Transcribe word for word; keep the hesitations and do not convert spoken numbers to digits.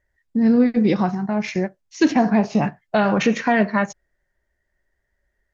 那路易比好像当时四千块钱，呃，我是揣着它